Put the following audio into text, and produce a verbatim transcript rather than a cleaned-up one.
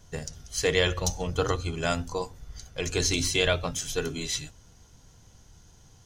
Sería el conjunto rojiblanco el que se hiciera con su servicio.